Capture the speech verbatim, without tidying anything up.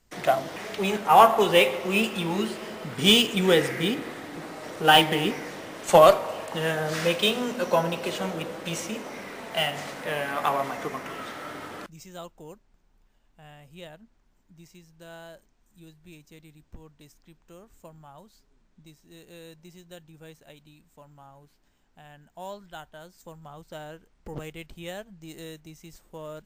term. In our project we use V U S B library for uh, making a communication with P C and uh, our microcontroller. This is our code. Uh, here this is the U S B H I D report descriptor for mouse. This uh, uh, this is the device I D for mouse, and all datas for mouse are provided here. The, uh, this is for